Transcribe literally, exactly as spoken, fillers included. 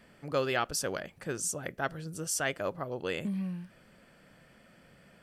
go the opposite way because like that person's a psycho probably. Mm-hmm.